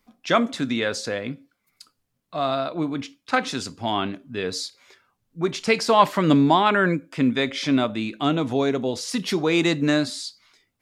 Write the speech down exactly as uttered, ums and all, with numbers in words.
jump to the essay, uh, which touches upon this, which takes off from the modern conviction of the unavoidable situatedness